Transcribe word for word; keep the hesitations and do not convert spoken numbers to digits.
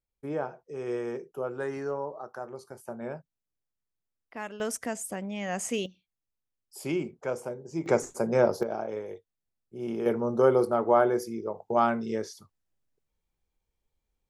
Fía, eh, ¿tú has leído a Carlos Castaneda? Carlos Castañeda, sí. Sí, Casta- sí, Castañeda, o sea, eh, y El mundo de los nahuales y Don Juan y esto.